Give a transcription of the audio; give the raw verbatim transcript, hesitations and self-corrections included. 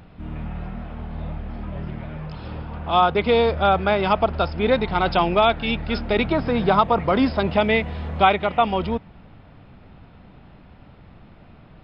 देखिए, मैं यहाँ पर तस्वीरें दिखाना चाहूँगा कि किस तरीके से यहाँ पर बड़ी संख्या में कार्यकर्ता मौजूद